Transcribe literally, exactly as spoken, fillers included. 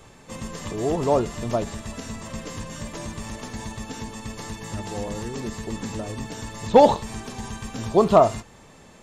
Oh, lol, bin weit. Jawohl, jetzt unten bleiben. Jetzt hoch! Und runter!